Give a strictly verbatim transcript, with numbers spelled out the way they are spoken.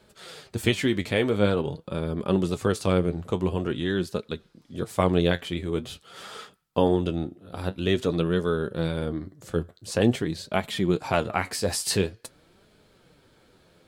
the fishery became available, um, and it was the first time in a couple of hundred years that like your family actually who had owned and had lived on the river um, for centuries actually had access to